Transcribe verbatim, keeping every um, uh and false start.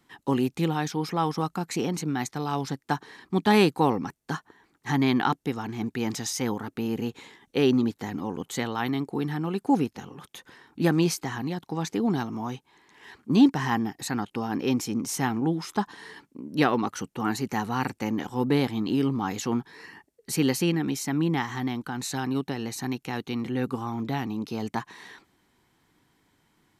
Oli tilaisuus lausua kaksi ensimmäistä lausetta, mutta ei kolmatta. Hänen appivanhempiensa seurapiiri ei nimittäin ollut sellainen kuin hän oli kuvitellut, ja mistä hän jatkuvasti unelmoi. Niinpä hän sanottuaan ensin Saint-Lousta ja omaksuttuaan sitä varten Robertin ilmaisun, sillä siinä missä minä hänen kanssaan jutellessani käytin Le Grand Danin kieltä,